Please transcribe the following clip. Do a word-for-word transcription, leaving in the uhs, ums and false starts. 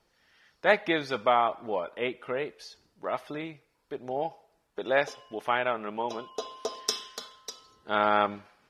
That gives about, what, eight crepes, roughly, a bit more, a bit less. We'll find out in a moment. Um,